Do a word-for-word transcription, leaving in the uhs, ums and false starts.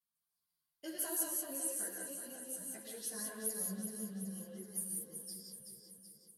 It was also a space for exercise.